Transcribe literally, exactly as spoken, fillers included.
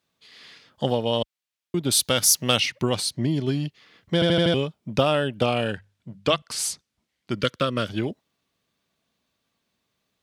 On va avoir de Super Smash Bros. Melee, mais Dar Dar Docks de Docteur Mario.